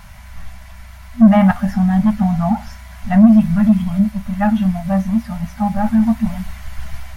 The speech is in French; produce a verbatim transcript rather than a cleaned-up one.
Même après son indépendance, la musique bolivienne était largement basée sur les standards européens.